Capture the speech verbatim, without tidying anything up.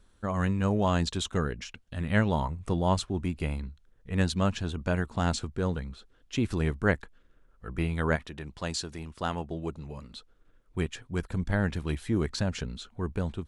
are in no wise discouraged, and ere long the loss will be gain, inasmuch as a better class of buildings, chiefly of brick, are being erected in place of the inflammable wooden ones, which, with comparatively few exceptions, were built of